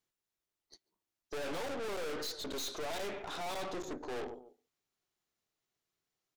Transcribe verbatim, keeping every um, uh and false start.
There are no words to describe how difficult